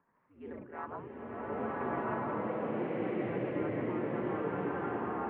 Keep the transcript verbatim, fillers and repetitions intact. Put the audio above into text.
கிராமம்